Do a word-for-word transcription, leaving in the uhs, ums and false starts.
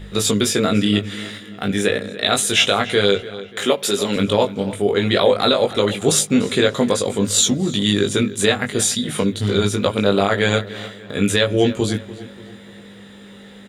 Das ist so ein bisschen an die an diese erste starke Klopp-Saison in Dortmund, wo irgendwie auch, alle auch, glaube ich, wussten, okay, da kommt was auf uns zu. Die sind sehr aggressiv und äh, sind auch in der Lage, in sehr hohen Positionen